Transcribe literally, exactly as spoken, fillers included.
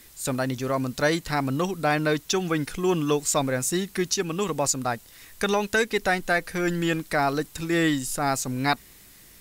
សម្ដេចនាយករដ្ឋមន្ត្រីថាមនុស្សដែលនៅជុំវិញខ្លួនលោកសំរងស៊ីគឺជាមនុស្សរបស់សម្ដេចកន្លងទៅគេតែងតែឃើញមានការលេចធ្លាយសារសម្ងាត់